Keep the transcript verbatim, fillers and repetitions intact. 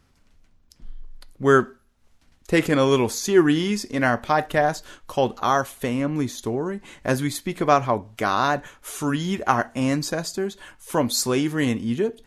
We're taking a little series in our podcast called Our Family Story as we speak about how God freed our ancestors from slavery in Egypt.